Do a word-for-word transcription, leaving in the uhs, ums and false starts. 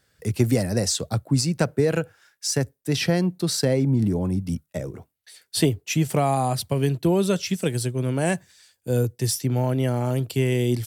e che viene adesso acquisita per settecentosei milioni di euro. Sì, cifra spaventosa, cifra che secondo me eh, testimonia anche il